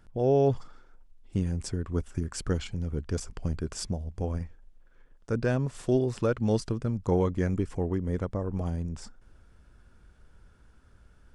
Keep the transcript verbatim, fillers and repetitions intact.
"Oh," he answered with the expression of a disappointed small boy. "The damn fools let most of them go again before we made up our minds."